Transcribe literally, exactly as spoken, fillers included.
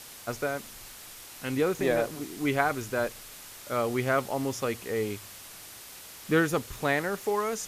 has that. And the other thing yeah. that we, we have is that uh, we have almost like a, there's a planner for us,